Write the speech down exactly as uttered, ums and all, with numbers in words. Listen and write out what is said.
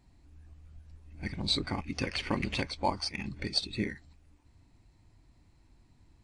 I can also copy text from the text box and paste it here.